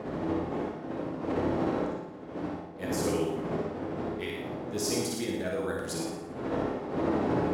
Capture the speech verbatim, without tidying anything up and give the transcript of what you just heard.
And so it, this seems to be another representation